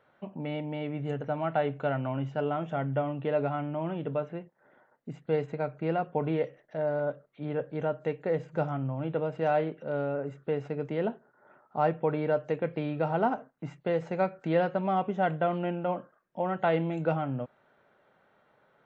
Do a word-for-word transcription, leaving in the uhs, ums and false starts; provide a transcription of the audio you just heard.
මේ මේ විදිහට තමයි ටයිප් කරන්න ඕනේ. ඉස්සල්ලාම ෂට් ඩවුන් කියලා ගහන්න ඕනේ. ඊට පස්සේ ස්පේස් එකක් තියලා පොඩි ඉරත් එක්ක S ගහන්න ඕනේ. ඊට පස්සේ ආයි ස්පේස් එක තියලා ආයි පොඩි ඉරත් එක්ක T ගහලා ස්පේස් එකක් තියලා තමයි අපි ෂට් ඩවුන් වෙන්න ඕන ටයිම් එක ගහන්න ඕනේ.